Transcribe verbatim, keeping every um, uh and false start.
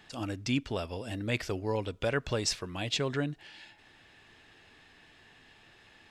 on a deep level and make the world a better place for my children,